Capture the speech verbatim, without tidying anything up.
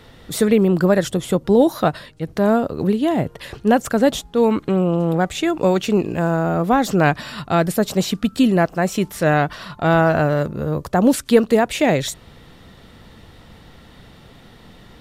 все время им говорят, что все плохо, это влияет. Надо сказать, что м, вообще очень э, важно э, достаточно щепетильно относиться э, э, к тому, с кем ты общаешься.